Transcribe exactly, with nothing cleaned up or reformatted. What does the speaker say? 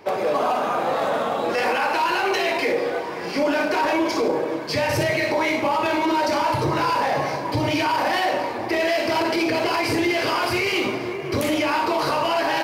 लहराता आलम देख के यूं लगता है मुझको जैसे कि कोई बाबे मुनाजात खुला है। दुनिया है तेरे दर की गदा, इसलिए गाजी दुनिया को खबर है